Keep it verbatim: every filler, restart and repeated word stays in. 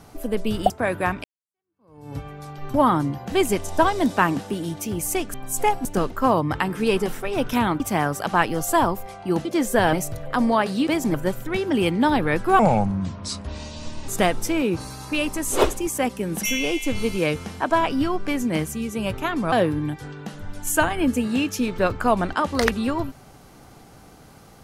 for the B E program. one. Visit Diamond Bank B E T six steps dot com and create a free account. Details about yourself, your business, and why you business of the three million Naira grant. Step two. Create a sixty seconds creative video about your business using a camera phone. Sign into YouTube dot com and upload your